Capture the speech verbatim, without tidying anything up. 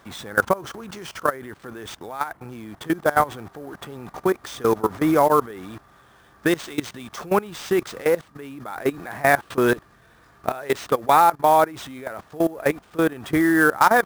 Center. Folks, we just traded for this light new two thousand fourteen Quicksilver V R V. This is the twenty-six F B by eight and a half foot. Uh, it's the wide body, so you got a full eight foot interior. I have